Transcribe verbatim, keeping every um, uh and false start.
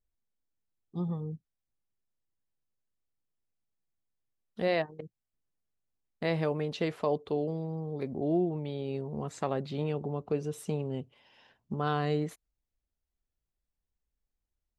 Uhum. É, é, realmente aí faltou um legume, uma saladinha, alguma coisa assim, né? Mas